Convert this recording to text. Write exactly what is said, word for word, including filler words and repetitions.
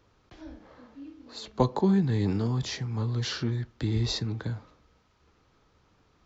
спокойной ночи малыши песенка